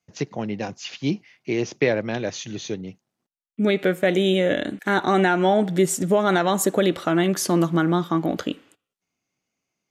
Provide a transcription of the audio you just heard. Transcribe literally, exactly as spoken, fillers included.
qu'on a identifiées et espérément la solutionner. Oui, ils peuvent aller euh, en amont et voir en avance c'est quoi les problèmes qui sont normalement rencontrés.